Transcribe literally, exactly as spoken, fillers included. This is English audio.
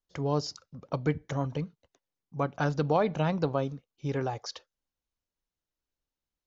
was a bit daunting, but as the boy drank the wine, he relaxed.